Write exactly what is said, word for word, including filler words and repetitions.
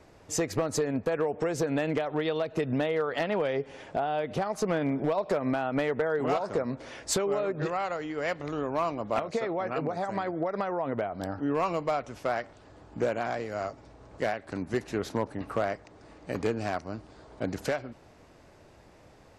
Six months in federal prison, then got reelected mayor anyway. Uh, Councilman, welcome. Uh, Mayor Barry, welcome. welcome. So, well, uh, Gerardo, you're absolutely wrong about okay, what, what, how am I, what am I wrong about, Mayor? You're wrong about the fact that I uh, got convicted of smoking crack. It didn't happen. And the fact